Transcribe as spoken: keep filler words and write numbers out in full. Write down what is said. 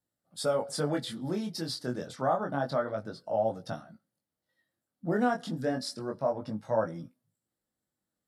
So, so which leads us to this. Robert and I talk about this all the time. We're not convinced the Republican Party